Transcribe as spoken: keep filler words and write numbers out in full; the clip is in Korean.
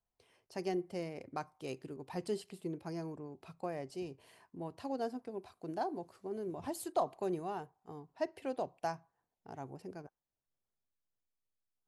자기한테 맞게 그리고 발전시킬 수 있는 방향으로 바꿔야지 뭐 '타고난 성격을 바꾼다.' 뭐 그거는 뭐 할 수도 없거니와 어 할 필요도 없다라고 생각을